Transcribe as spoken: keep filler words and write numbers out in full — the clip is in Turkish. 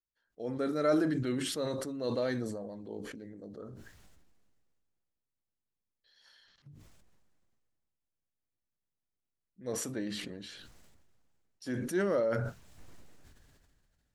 Onların herhalde bir dövüş sanatının adı aynı zamanda o filmin adı. Nasıl değişmiş? Ciddi mi?